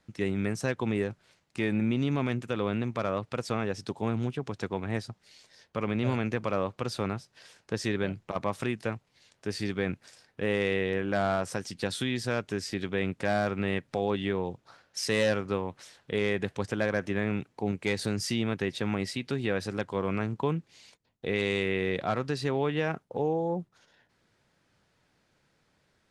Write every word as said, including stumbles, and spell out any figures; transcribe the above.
cantidad inmensa de comida que mínimamente te lo venden para dos personas. Ya si tú comes mucho, pues te comes eso. Pero Claro, mínimamente para dos personas te sirven claro. papa frita, te sirven eh, la salchicha suiza, te sirven carne, pollo, cerdo. Eh, después te la gratinan con queso encima, te echan maicitos y a veces la coronan con eh, arroz de cebolla o